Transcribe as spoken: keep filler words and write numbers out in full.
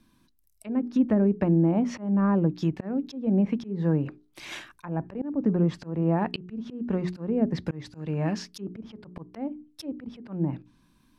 Ένα κύτταρο είπε ναι σε ένα άλλο κύτταρο και γεννήθηκε η ζωή. Αλλά πριν από την προϊστορία υπήρχε η προϊστορία της προϊστορίας και υπήρχε το ποτέ και υπήρχε το ναι.